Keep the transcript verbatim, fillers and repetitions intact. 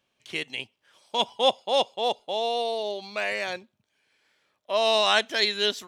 kidney. Oh, ho, ho, ho, ho, man. Oh, I tell you this,